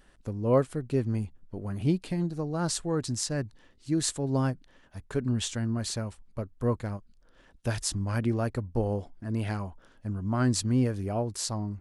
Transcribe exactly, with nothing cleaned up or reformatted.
The Lord forgive me, but when he came to the last words and said, useful life, I couldn't restrain myself, but broke out. That's mighty like a bull, anyhow, and reminds me of the old song.